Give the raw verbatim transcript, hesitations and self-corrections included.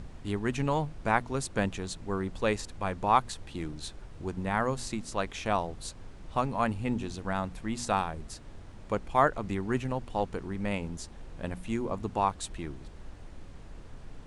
The original backless benches were replaced by box pews with narrow seats like shelves, hung on hinges around three sides, but part of the original pulpit remains and a few of the box pews.